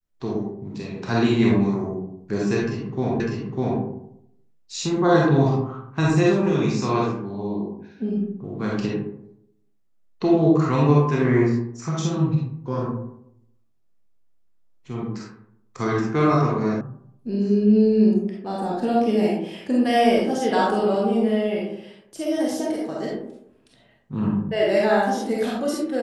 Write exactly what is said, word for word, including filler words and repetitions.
또 이제 달리기용으로 몇 세트 있고, 세트 있고, 신발도 한 세 종류 있어가지고, 뭔가 이렇게 또 그런 것들을 사주는 건 좀 덜 특별하다고 해야 되나? 음,